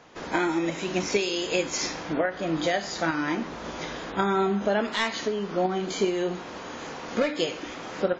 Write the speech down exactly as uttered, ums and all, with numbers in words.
Um, if you can see, it's working just fine. Um, but I'm actually going to brick it for the